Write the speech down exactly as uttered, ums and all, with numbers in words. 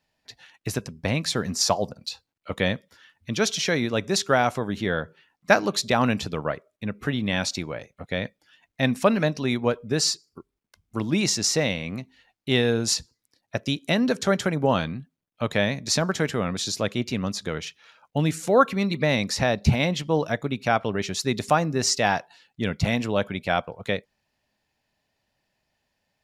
is that the banks are insolvent, okay? And just to show you, like this graph over here, that looks down and to the right in a pretty nasty way, okay? And fundamentally what this release is saying is at the end of twenty twenty-one, okay, December twenty twenty-one, which is like eighteen months ago-ish, only four community banks had tangible equity capital ratios. So they defined this stat, you know, tangible equity capital, okay?